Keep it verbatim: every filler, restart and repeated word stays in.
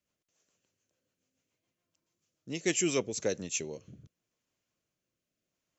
не хочу запускать ничего